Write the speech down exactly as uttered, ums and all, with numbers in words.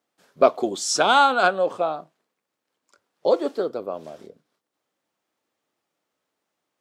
בקורסן הנוחה. עוד יותר דבר מעניין.